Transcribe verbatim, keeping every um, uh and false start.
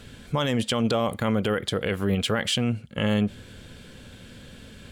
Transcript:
My name is John Dark. I'm a director at Every Interaction, and